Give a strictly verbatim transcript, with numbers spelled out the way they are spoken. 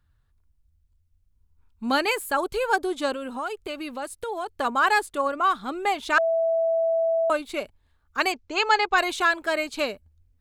મને સૌથી વધુ જરૂર હોય તેવી વસ્તુઓ તમારા સ્ટોરમાં હંમેશા હોય છે અને તે મને પરેશાન કરે છે.